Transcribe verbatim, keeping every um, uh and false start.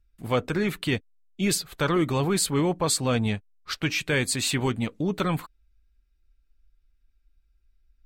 в отрывке из второй главы своего послания, что читается сегодня утром в